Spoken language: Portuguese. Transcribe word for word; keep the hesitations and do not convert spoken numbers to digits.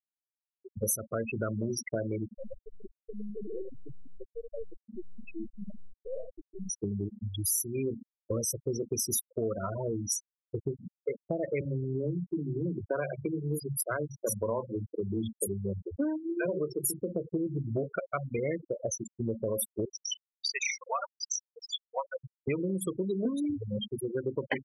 essa parte da música americana de ser, ou essa coisa com esses corais, porque, cara, é muito lindo, cara, aqueles musicais que a Broadway produz, por exemplo, cara, você fica com aquilo de boca aberta assistindo aquelas coisas, você chora, você chora, eu não sou todo mundo, né? Acho que eu já deu pra